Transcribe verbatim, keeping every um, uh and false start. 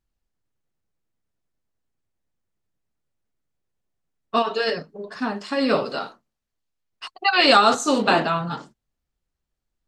哦，对，我看它有的，那个也要四五百刀呢。